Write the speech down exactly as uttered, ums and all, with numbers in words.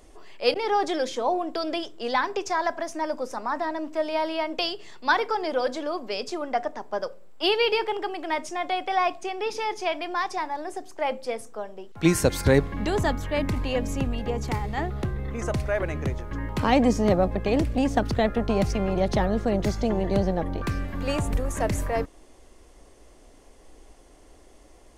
ఎన్ని రోజులు షో ఉంటుంది? ఇలాంటి చాలా ప్రశ్నలకు సమాధానం తెలియాలి అంటే మరికొన్ని రోజులు వేచి ఉండక తప్పదు. ఈ వీడియో కనుక మీకు నచ్చినట్లయితే లైక్ చేయండి, షేర్ చేయండి, మా ఛానల్ ను సబ్స్క్రైబ్ చేసుకోండి. Please subscribe. Do subscribe to T F C Media channel. Please subscribe and encourage it. Hi, this is Heba Patel. Please subscribe to T F C Media channel for interesting videos and updates. Please do subscribe.